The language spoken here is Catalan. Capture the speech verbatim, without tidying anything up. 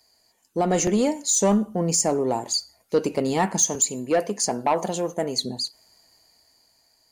La majoria són unicel·lulars, tot i que n'hi ha que són simbiòtics amb altres organismes.